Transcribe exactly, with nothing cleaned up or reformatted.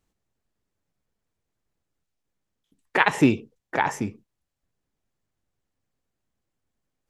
Casi, casi.